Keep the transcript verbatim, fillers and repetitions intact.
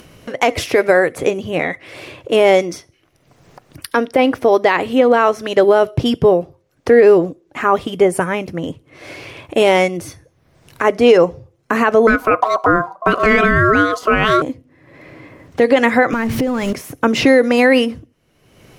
extroverts in here. And I'm thankful that he allows me to love people through how he designed me. And I do. I have a love for people, but they're gonna, they're gonna hurt my feelings. I'm sure Mary